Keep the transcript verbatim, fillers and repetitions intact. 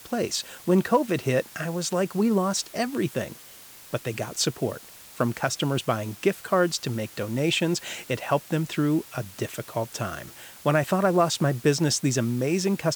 place. When COVID hit, I was like, we lost everything. But they got support. From customers buying gift cards to make donations, it helped them through a difficult time. When I thought I lost my business, these amazing customers